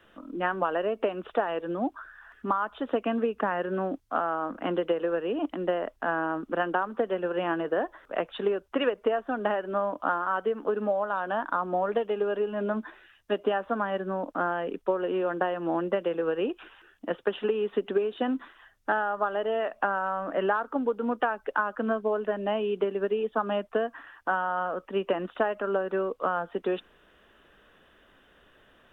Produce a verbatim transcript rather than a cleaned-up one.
ഞാൻ വളരെ ടെൻസ്ഡ് ആയിരുന്നു. മാർച്ച് സെക്കൻഡ് വീക്ക് ആയിരുന്നു എൻ്റെ ഡെലിവറി. എൻ്റെ രണ്ടാമത്തെ ഡെലിവറിയാണിത്. ആക്ച്വലി ഒത്തിരി വ്യത്യാസം ഉണ്ടായിരുന്നു. ആദ്യം ഒരു മോളാണ്. ആ മോളുടെ ഡെലിവറിയിൽ നിന്നും വ്യത്യാസമായിരുന്നു ഇപ്പോൾ ഈ ഉണ്ടായ മോൻ്റെ ഡെലിവറി. എസ്പെഷ്യലി ഈ സിറ്റുവേഷൻ വളരെ എല്ലാവർക്കും ബുദ്ധിമുട്ടാക്കി ആക്കുന്നത് പോലെ തന്നെ ഈ ഡെലിവറി സമയത്ത് ഒത്തിരി ടെൻസ്ഡ് ആയിട്ടുള്ള ഒരു സിറ്റുവേഷൻ